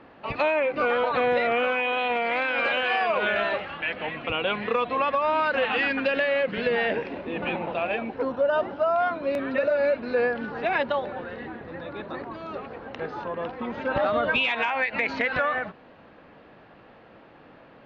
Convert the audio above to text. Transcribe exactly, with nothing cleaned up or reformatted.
Me compraré un rotulador indeleble y pintaré en tu corazón indeleble. Que solo tú serás. Estamos aquí al lado de Seto.